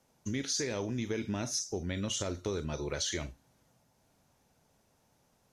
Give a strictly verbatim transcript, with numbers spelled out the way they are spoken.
Consumirse a un nivel más o menos alto de maduración.